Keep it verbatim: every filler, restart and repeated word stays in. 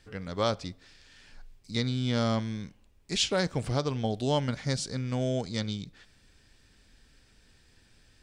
النباتي. يعني إيش رأيكم في هذا الموضوع من حيث إنه يعني